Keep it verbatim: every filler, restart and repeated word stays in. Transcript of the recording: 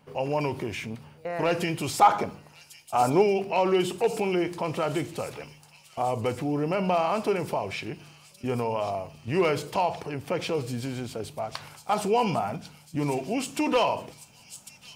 on one occasion, yeah. threatened to sack him, and who always openly contradicted him. Uh, but we'll remember Anthony Fauci, you know, uh, U S top infectious diseases expert, as one man, you know, who stood up